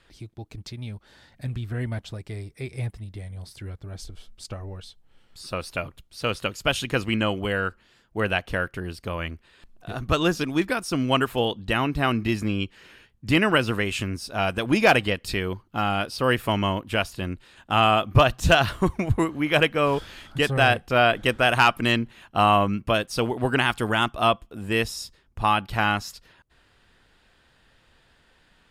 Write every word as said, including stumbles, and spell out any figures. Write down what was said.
He will continue and be very much like a, a Anthony Daniels throughout the rest of Star Wars. So stoked. So stoked, especially because we know where where that character is going. Yeah. Uh, but listen, we've got some wonderful Downtown Disney dinner reservations uh, that we got to get to. Uh, sorry, FOMO, Justin, uh, but uh, we got to go get That's that right. uh, get that happening. Um, but so we're, we're gonna have to wrap up this podcast.